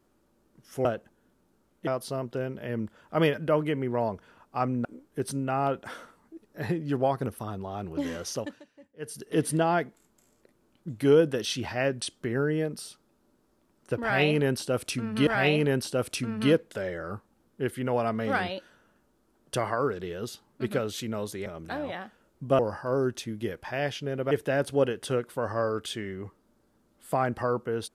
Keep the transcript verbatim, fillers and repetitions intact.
for about something. And I mean, don't get me wrong. I'm, it's not, you're walking a fine line with this. So it's, it's not good that she had experience the right. pain and stuff to mm-hmm. get right. pain and stuff to mm-hmm. get there. If you know what I mean. Right. To her it is, because mm-hmm. she knows the outcome now. Oh, yeah. But for her to get passionate about, if that's what it took for her to find purpose,